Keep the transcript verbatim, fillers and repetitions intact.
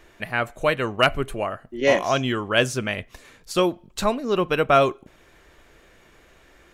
have quite a repertoire yes. on your resume. So tell me a little bit about